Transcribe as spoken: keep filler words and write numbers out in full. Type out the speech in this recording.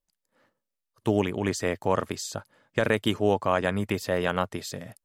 Tuuli ulisee korvissa ja reki huokaa ja nitisee ja natisee.